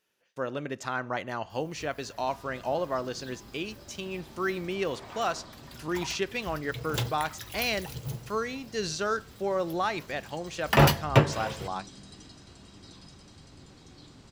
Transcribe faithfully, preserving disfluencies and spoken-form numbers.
For a limited time right now, Home Chef is offering all of our listeners eighteen free meals, plus free shipping on your first box and free dessert for life at homechef dot com slash locked.